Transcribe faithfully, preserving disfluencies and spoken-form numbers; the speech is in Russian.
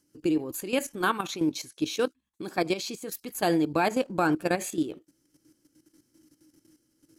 перевод средств на мошеннический счет, находящийся в специальной базе Банка России.